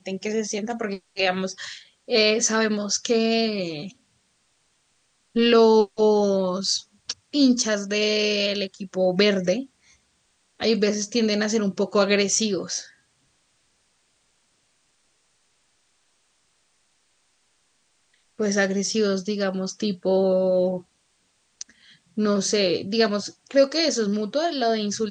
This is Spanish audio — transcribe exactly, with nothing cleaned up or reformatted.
en qué se sienta, porque digamos, eh, sabemos que los hinchas del equipo verde hay veces tienden a ser un poco agresivos. Pues agresivos, digamos, tipo, no sé, digamos, creo que eso es mutuo, lo de insultar